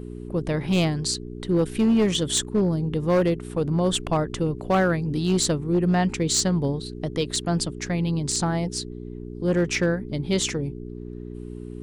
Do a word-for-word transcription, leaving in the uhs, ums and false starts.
with their hands to a few years of schooling devoted for the most part to acquiring the use of rudimentary symbols at the expense of training in science, literature, and history.